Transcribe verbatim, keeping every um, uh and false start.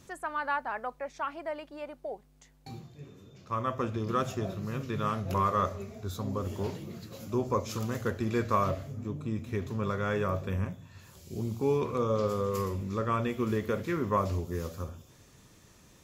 संवाददाता डॉक्टर शाहिद अली की ये रिपोर्ट। थाना पचदेवरा क्षेत्र में दिनांक बारह दिसंबर को दो पक्षों में कटीले तार जो कि खेतों में लगाए जाते हैं उनको लगाने को लेकर के विवाद हो गया था।